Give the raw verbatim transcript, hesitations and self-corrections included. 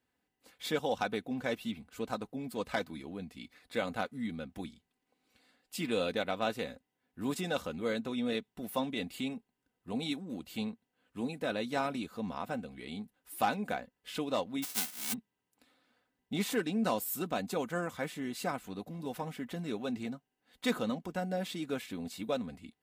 事后还被公开批评，说他的工作态度有问题，这让他郁闷不已。记者调查发现，如今的很多人都因为不方便听、容易误听、容易带来压力和麻烦等原因，反感收到微信语音。你是领导死板较真儿，还是下属的工作方式真的有问题呢？这可能不单单是一个使用习惯的问题，